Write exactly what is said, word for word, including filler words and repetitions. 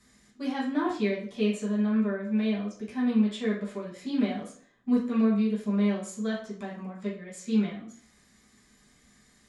We have not here the case of a number of males becoming mature before the females, with the more beautiful males selected by the more vigorous females.